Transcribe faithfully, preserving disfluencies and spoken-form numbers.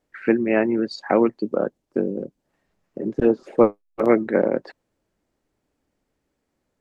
فيلم يعني، بس حاول تبقى ت... انت تتفرج